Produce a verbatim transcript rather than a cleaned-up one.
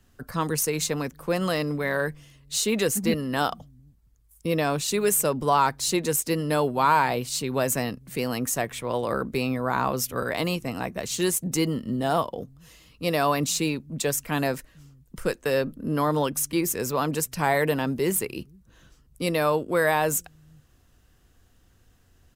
conversation with Quinlan where she just didn't know. You know, she was so blocked, she just didn't know why she wasn't feeling sexual or being aroused or anything like that. She just didn't know, you know, and she just kind of put the normal excuses. Well, I'm just tired and I'm busy, you know, whereas